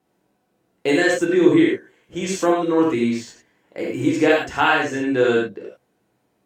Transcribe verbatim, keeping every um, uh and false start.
And that's the deal here. He's from the Northeast. He's got ties into